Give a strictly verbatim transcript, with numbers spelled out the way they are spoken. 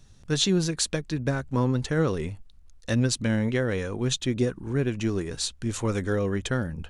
But she was expected back momentarily, and Miss Berengaria wished to get rid of Julius before the girl returned.